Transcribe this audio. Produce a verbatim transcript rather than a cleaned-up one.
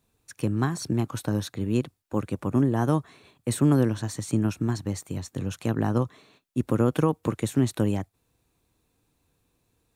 que más me ha costado escribir porque, por un lado, es uno de los asesinos más bestias de los que he hablado y, por otro, porque es una historia